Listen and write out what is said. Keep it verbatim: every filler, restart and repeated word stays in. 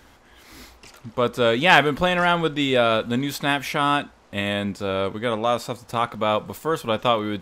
But uh, yeah, I've been playing around with the uh, the new snapshot, and uh, we got a lot of stuff to talk about. But first, what I thought we would